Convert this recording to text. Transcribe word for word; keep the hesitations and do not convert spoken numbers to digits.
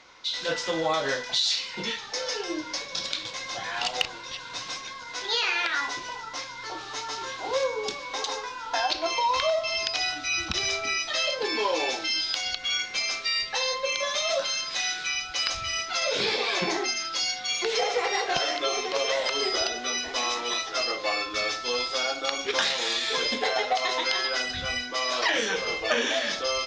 That's the water. Wow. Meow. Animals. Animals. Animals. Everybody loves those animals.